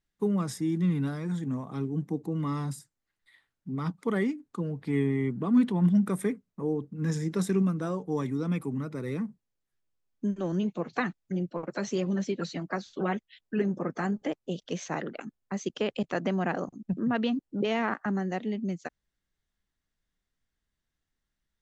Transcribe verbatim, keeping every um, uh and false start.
como así ni, ni nada de eso, sino algo un poco más, más por ahí, como que vamos y tomamos un café, o necesito hacer un mandado, o ayúdame con una tarea. No, no importa, no importa si es una situación casual, lo importante es que salgan. Así que estás demorado. Más bien, ve a, a mandarle el mensaje.